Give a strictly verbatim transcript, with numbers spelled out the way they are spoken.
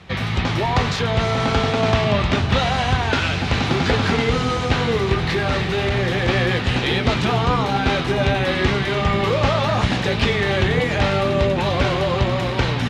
今